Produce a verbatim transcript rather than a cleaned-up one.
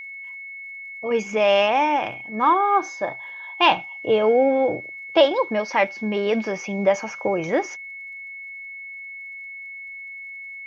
Pois é, nossa. É, eu tenho meus certos medos, assim, dessas coisas.